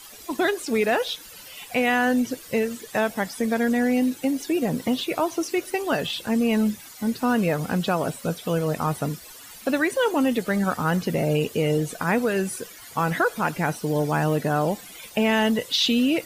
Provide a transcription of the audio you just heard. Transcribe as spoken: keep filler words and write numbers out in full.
learn Swedish and is a practicing veterinarian in Sweden. And she also speaks English. I mean, I'm telling you, I'm jealous. That's really, really awesome. But the reason I wanted to bring her on today is I was on her podcast a little while ago, and she